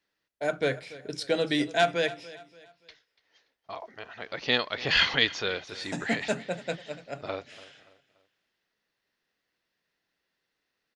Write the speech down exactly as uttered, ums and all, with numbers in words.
Epic. It's gonna be epic. Oh man, I, I can't I can't wait to to see Braid. Uh,